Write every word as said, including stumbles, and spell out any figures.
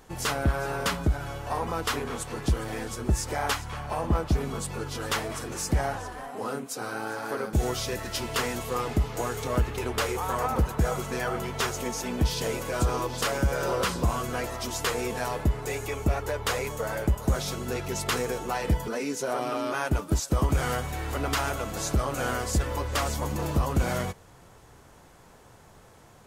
Time. All my dreamers, put your hands in the sky. All my dreamers, put your hands in the sky. One time. For the bullshit that you came from, worked hard to get away from, but the devil's there and you just can't seem to shake up. For a long night that you stayed up, thinking about that paper. Crush a lick and split it, light it, blaze up. From the mind of a stoner, from the mind of a stoner. Simple thoughts from a loner.